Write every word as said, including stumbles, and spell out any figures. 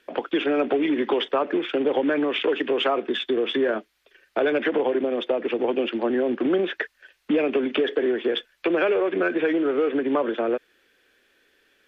αποκτήσουν ένα πολύ ειδικό στάτους, ενδεχομένως όχι προσάρτηση στη Ρωσία, αλλά ένα πιο προχωρημένο στάτους από αυτών των συμφωνιών του Μίνσκ, οι ανατολικές περιοχές. Το μεγάλο ερώτημα είναι τι θα γίνει βεβαίως με τη Μαύρη Θάλασσα.